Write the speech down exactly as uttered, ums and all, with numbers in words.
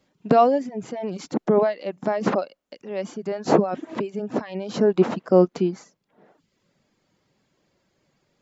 Dollars and Cents is to provide advice for residents who are facing financial difficulties.